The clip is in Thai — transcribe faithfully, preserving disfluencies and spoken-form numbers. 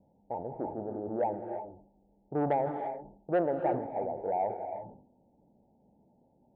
แต่หนังสือพิมพ์รู้ยังรู้ไหมเรื่องนั้นกลายเป็นข่าวใหญ่ไปแล้ว